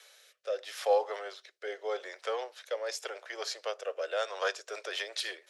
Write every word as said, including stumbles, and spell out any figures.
tá de folga mesmo que pegou ali. Então fica mais tranquilo assim pra trabalhar, não vai ter tanta gente